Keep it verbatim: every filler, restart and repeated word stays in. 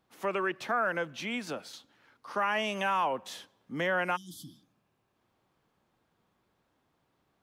for the return of Jesus, crying out, Maranatha.